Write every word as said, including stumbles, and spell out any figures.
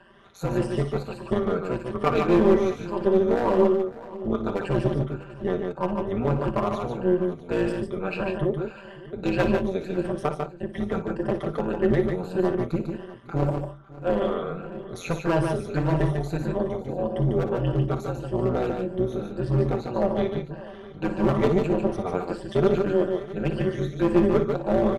Sans esthétique, parce que c'est quand même, tu vois, tu peux pas arriver, ouais, je change d'amendement, euh, ou ta voiture, surtout, il y a un des mois de préparation de, de tests, de machin et tout. Déjà, je me disais de faire ça, et puis d'un côté, t'as le truc en mode les mecs vont se faire lutter pour, euh, sur place, devant des Français, devant tout, vingt mille personnes sur le live, deux cent mille personnes en vrai, de pouvoir gagner, tu vois, ça va rester exceptionnel, les mecs, ils veulent juste péter le peuple en